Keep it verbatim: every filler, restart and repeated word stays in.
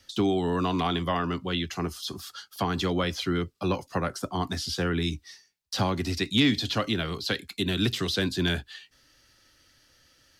store or an online environment where you're trying to sort of find your way through a, a lot of products that aren't necessarily targeted at you to try, you know, so in a literal sense, in a